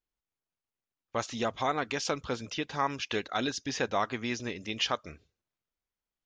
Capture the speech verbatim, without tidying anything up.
Was die Japaner gestern präsentiert haben, stellt alles bisher Dagewesene in den Schatten.